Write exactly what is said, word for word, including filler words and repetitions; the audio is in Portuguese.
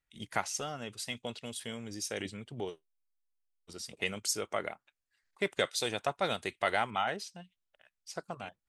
ir caçando, aí você encontra uns filmes e séries muito boas, assim, que aí não precisa pagar. Por quê? Porque a pessoa já tá pagando, tem que pagar mais, né? Sacanagem.